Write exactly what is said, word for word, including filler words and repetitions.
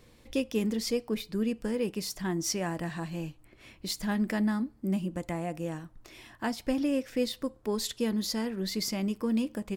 के केंद्र से कुछ दूरी पर एक स्थान से आ रहा है। स्थान का नाम नहीं बताया गया। आज पहले एक फेसबुक पोस्ट के अनुसार रूसी सैनिकों ने कथित